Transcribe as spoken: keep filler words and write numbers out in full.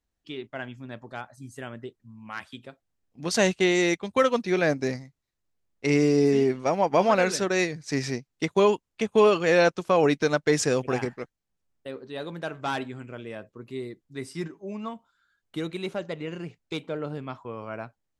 que para mí fue una época sinceramente mágica. Vos sabés que concuerdo contigo, la gente. Eh, Sí, vamos, vamos vamos a a hablar hablarle. sobre. Sí, sí. ¿Qué juego, qué juego era tu favorito en la P S dos, por Mira, ejemplo? te, te voy a comentar varios en realidad, porque decir uno, creo que le faltaría el respeto a los demás juegos, ¿verdad?